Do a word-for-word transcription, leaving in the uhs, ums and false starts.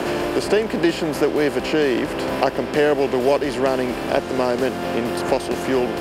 The steam conditions that we've achieved are comparable to what is running at the moment in fossil fuel